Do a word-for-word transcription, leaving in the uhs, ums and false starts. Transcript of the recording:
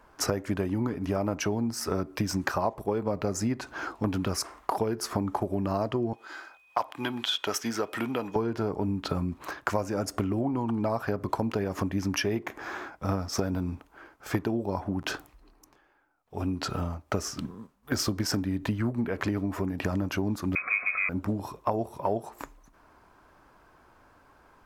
zeigt, wie der junge Indiana Jones äh, diesen Grabräuber da sieht und ihm das Kreuz von Coronado abnimmt, das dieser plündern wollte, und ähm, quasi als Belohnung nachher bekommt er ja von diesem Jake äh, seinen Fedora-Hut. Und äh, das ist so ein bisschen die, die Jugenderklärung von Indiana Jones und ein Buch auch, auch